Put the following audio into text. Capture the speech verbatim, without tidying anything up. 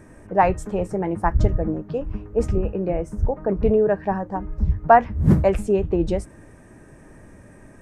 Rights थे इसे manufacture करने के, इसलिए इंडिया इसको कंटिन्यू रख रहा था। पर एल सी ए तेजस